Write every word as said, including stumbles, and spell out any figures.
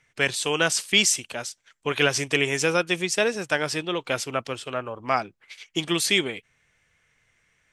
personas físicas, porque las inteligencias artificiales están haciendo lo que hace una persona normal. Inclusive,